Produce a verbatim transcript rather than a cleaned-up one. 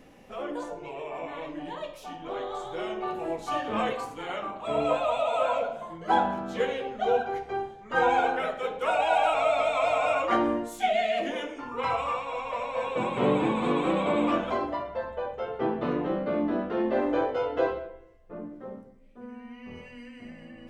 Thanks, Mommy. She likes them all. She likes them all. Look, Jane, look. Look at the dog. See him run.